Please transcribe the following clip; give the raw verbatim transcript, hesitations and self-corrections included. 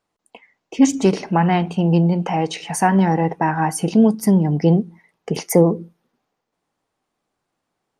Тэр жил манай эндхийн гиндэн тайж хясааны оройд байгаа сэлэн үзсэн юмгийн гэлцэв.